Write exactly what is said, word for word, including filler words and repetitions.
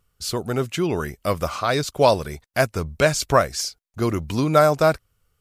Assortment of jewelry of the highest quality at the best price. Go to Blue Nile dot com.